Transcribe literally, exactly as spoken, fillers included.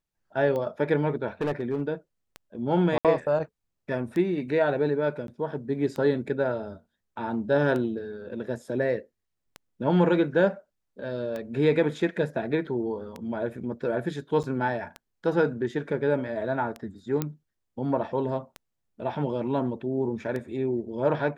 ايوه فاكر ما أنا كنت بحكي لك اليوم ده. المهم اه ايه، فاكر. كان في جاي على بالي بقى، كان في واحد بيجي يصين كده عندها ال- الغسالات. المهم الراجل ده آه، هي جابت شركه استعجلت وما عرف- ما عرفتش تتواصل معايا يعني. اتصلت بشركه كده من اعلان على التلفزيون، هم راحوا لها، راحوا مغيروا لها الموتور ومش عارف ايه، وغيروا حاجات